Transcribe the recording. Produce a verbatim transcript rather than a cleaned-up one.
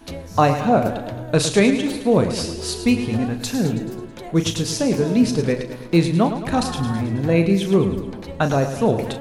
I heard a stranger's voice speaking in a tone which, to say the least of it, is not customary in a lady's room, and I thought